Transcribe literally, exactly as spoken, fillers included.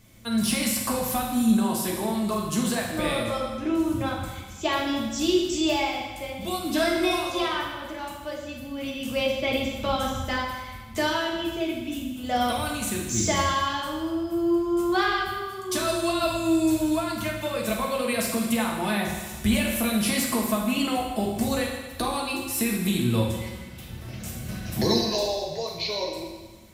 Francesco Favino, secondo Giuseppe. Nuovo Bruno, siamo i G G F. Buongiorno. Non ne siamo troppo sicuri di questa risposta. Tony Servillo. Tony Servillo. Ciao. Wow. Ciao wow. Anche a voi, tra poco lo riascoltiamo, eh. Pier Francesco Favino oppure Tony Servillo? Bruno, buongiorno.